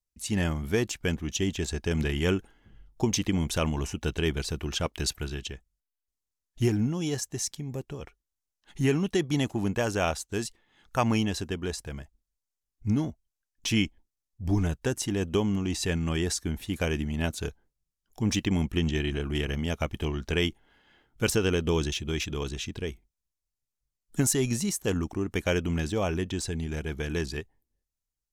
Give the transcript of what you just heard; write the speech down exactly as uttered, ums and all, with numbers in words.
ține în veci pentru cei ce se tem de El, cum citim în Psalmul o sută trei, versetul șaptesprezece. El nu este schimbător. El nu te binecuvântează astăzi ca mâine să te blesteme. Nu, ci bunătățile Domnului se înnoiesc în fiecare dimineață, cum citim în Plângerile lui Ieremia, capitolul trei, versetele douăzeci și doi și douăzeci și trei. Însă există lucruri pe care Dumnezeu alege să ni le reveleze